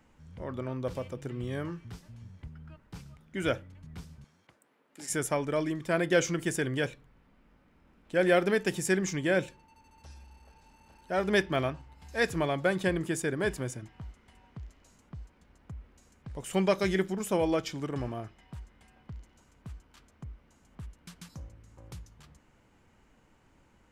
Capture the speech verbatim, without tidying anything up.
Oradan onu da patlatır mıyım? Güzel. Fiziksel saldırı alayım bir tane. Gel şunu bir keselim gel. Gel yardım et de keselim şunu gel. Yardım etme lan. Etme lan, ben kendim keserim, etme sen. Bak son dakika gelip vurursa vallahi çıldırırım ama.